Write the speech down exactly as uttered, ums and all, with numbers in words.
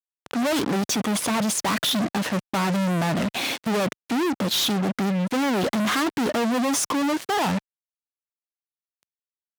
greatly to the satisfaction of her father and mother, who had feared that she would be very unhappy over this school affair.